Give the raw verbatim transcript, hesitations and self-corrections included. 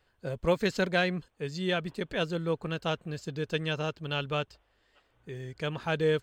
ፕሮፌሰር ጋይም እዚ ኣብ ኢትዮጵያ ዘሎ ኩነታት ንስደተኛታት ምናልባት ከም ሓደ